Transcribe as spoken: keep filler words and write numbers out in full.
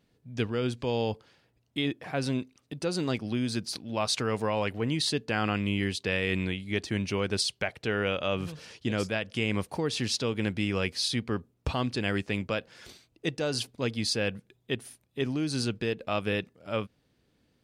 the Rose Bowl, it hasn't, it doesn't like lose its luster overall. Like when you sit down on New Year's Day and you get to enjoy the specter of, mm-hmm. you know, yes. that game, of course you're still going to be like super pumped and everything, but it does, like you said, it it loses a bit of it, of